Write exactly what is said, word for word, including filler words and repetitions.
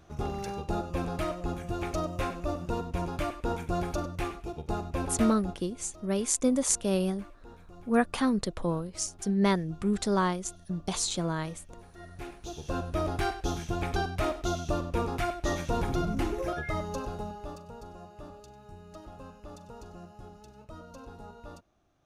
The monkeys, raised in the scale, were a counterpoise to men brutalized and bestialized.